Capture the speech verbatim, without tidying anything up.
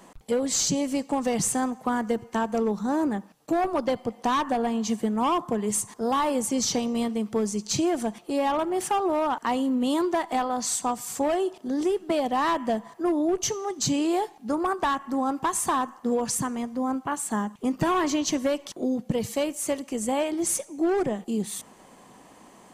Eu estive conversando com a deputada Lohana. Como deputada lá em Divinópolis, lá existe a emenda impositiva e ela me falou, a emenda ela só foi liberada no último dia do mandato do ano passado, do orçamento do ano passado. Então a gente vê que o prefeito, se ele quiser, ele segura isso.